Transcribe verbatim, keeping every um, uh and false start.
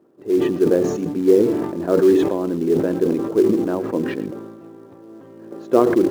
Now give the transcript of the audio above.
of S C B A and how to respond in the event of an equipment malfunction. Stocked with